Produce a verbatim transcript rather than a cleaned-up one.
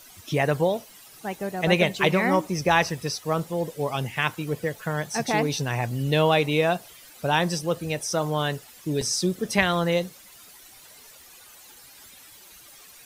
gettable. Like Odell and again, Junior? I don't know if these guys are disgruntled or unhappy with their current situation. Okay. I have no idea. But I'm just looking at someone who is super talented,